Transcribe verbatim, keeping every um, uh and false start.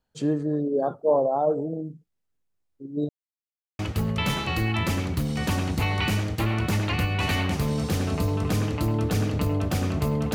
tive a coragem de